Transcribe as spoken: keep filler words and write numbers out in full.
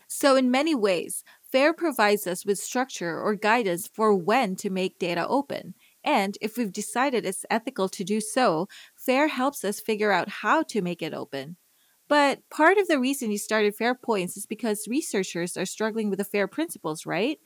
So in many ways, FAIR provides us with structure or guidance for when to make data open. And if we've decided it's ethical to do so, FAIR helps us figure out how to make it open. But part of the reason you started FAIR Points is because researchers are struggling with the FAIR principles, right?